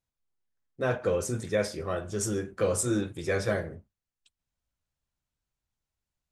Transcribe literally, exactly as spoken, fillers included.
那狗是比较喜欢，就是狗是比较像